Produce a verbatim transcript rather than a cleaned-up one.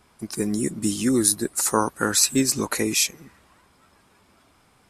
Then be used for precise location.